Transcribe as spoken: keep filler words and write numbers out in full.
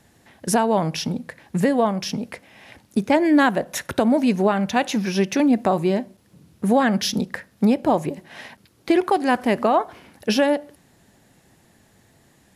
Załącznik, wyłącznik. I ten nawet, kto mówi włączać, w życiu nie powie włącznik. Nie powie. Tylko dlatego, że